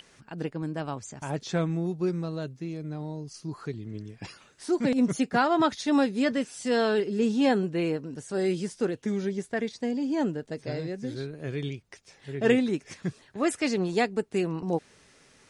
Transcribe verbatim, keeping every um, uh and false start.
адрэкамендаваўся. А чаму вы, маладыя, наогул слухалі мяне? Слухай, ім цікава, магчыма, ведаць легенды сваёй гісторыі. Ты ўжо гістарычная легенда такая, ведаеш? Рэлікт. Рэлікт. Вось скажы мне, як бы ты мог